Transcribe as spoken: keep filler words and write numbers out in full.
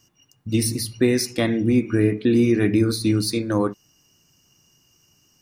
This space can be greatly reduced using ordinary